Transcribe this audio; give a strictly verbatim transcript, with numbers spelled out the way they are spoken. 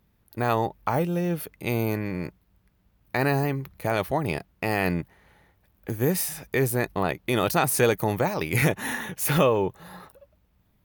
Now, I live in Anaheim, California, and this isn't like, you know, it's not Silicon Valley. So